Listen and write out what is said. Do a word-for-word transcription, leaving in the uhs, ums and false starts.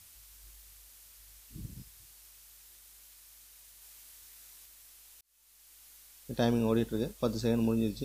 Timing ஓடிட்டுருக்கு. பத்து second முடிஞ்சிருச்சு.